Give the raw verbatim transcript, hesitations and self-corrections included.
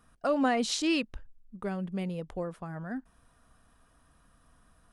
"Oh, my sheep!" groaned many a poor farmer.